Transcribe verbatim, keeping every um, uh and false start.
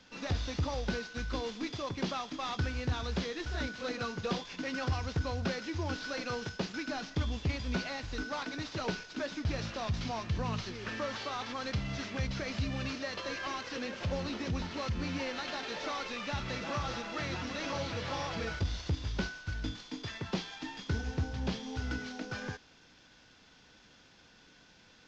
That's the code, Mister Coles. We talking about five million dollars here. This ain't Play-Doh dough. In your horoscope red, you gon' slay those. We got Scribbles, Anthony Acid, rocking the show. Special guest star, Mark Bronson. First five hundred just went crazy when he let they answer it. All he did was plug me in. I got the charge and got they bras and ran through they whole department.